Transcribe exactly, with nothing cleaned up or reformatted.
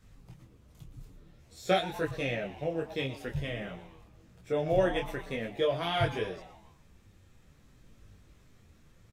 Sutton for Cam. Homer King for Cam. Joe Morgan for Cam. Gil Hodges.